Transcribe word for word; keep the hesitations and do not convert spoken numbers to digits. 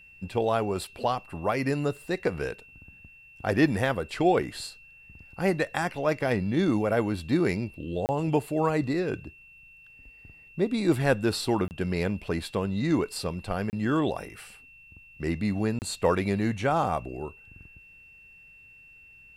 until I was plopped right in the thick of it. I didn't have a choice. I had to act like I knew what I was doing long before I did. Maybe you've had this sort of demand placed on you at some time in your life. Maybe when starting a new job, or